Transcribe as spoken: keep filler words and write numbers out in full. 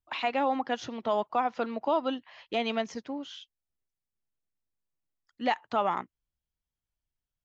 حاجة هو ما كانش متوقعها في المقابل، يعني ما نسيتوش. لا طبعا.